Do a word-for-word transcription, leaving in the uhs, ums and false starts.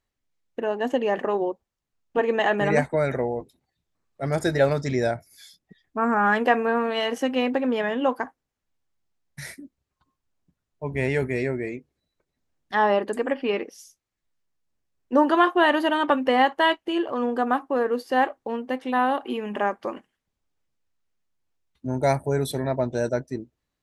Creo que sería el robot. Porque me- al menos me... Irías con el robot. Al menos tendría una utilidad. Ajá, en cambio, él se quede para que me llamen loca. Ok, ok, ok. A ver, ¿tú qué prefieres? ¿Nunca más poder usar una pantalla táctil o nunca más poder usar un teclado y un ratón? Nunca vas a poder usar una pantalla táctil.